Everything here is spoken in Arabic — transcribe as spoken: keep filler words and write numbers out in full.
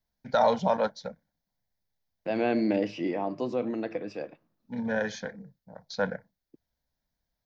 انت عاوز على الواتساب. تمام ماشي، هنتظر منك الرسالة. ماشي. سلام.